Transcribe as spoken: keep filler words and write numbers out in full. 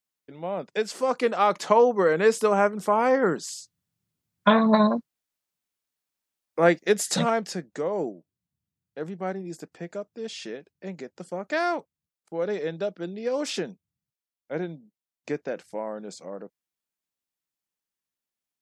month. It's fucking October and they're still having fires. Uh-huh. Like, it's time to go. Everybody needs to pick up this shit and get the fuck out before they end up in the ocean. I didn't get that far in this article.